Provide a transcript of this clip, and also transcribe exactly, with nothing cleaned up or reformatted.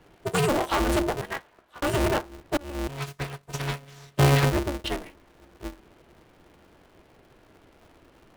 我会有ความรู้สึกแบบนั้นอะความรู้สึกที่แบบ